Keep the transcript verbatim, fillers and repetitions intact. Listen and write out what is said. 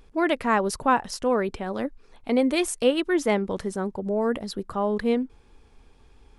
Mordecai was quite a storyteller, and in this Abe resembled his Uncle Mord, as we called him.